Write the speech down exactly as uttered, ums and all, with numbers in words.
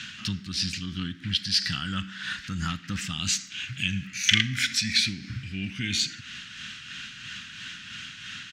und das ist logarithmisch die Skala, dann hat er fast ein fünfzig so hohes